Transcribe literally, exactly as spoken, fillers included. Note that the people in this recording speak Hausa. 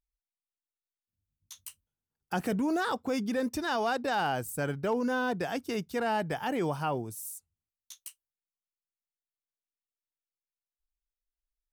A Kaduna akwai gidan tunawa da Sardauna da ake kira da Arewa House.